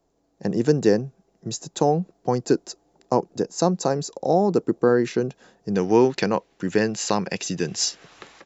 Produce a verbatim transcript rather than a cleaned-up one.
and even then Mister Tong pointed out that sometimes all the preparation in the world cannot prevent some accidents